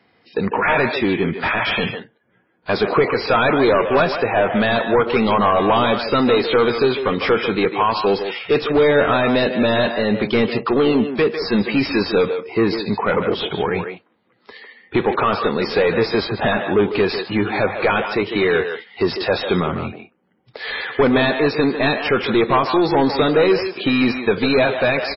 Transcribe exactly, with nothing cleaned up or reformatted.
and gratitude and passion. As a quick aside, we are blessed to have Matt working on our live Sunday services from Church of the Apostles. It's where I met Matt and began to glean bits and pieces of his incredible story. People constantly say, "This is Matt Lucas. You have got to hear his testimony." When Matt isn't at Church of the Apostles on Sundays, he's the V F X